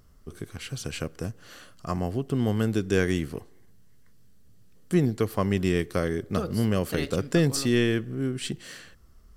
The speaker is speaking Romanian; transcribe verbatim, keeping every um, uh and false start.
cred că a șasea, șaptea, am avut un moment de derivă. Vin dintr-o familie care na, nu mi-a oferit atenție și